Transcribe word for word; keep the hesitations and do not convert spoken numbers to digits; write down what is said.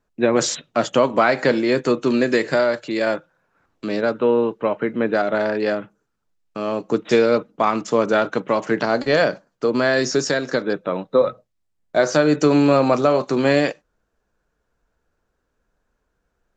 जब stock bye कर लिए तो तुमने देखा कि यार मेरा तो प्रॉफिट में जा रहा है यार, अ, कुछ पाँच सौ हजार का प्रॉफिट आ गया है, तो मैं इसे सेल कर देता हूँ। तो ऐसा भी तुम, मतलब तुम्हें